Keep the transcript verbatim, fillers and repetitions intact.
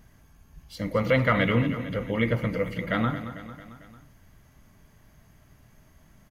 Se encuentra en Camerún, República Centroafricana,